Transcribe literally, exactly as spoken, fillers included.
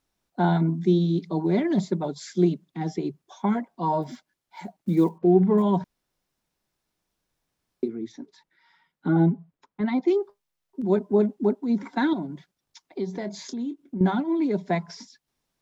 um, the awareness about sleep as a part of your overall recent. Um, and I think what, what, what we found is that sleep not only affects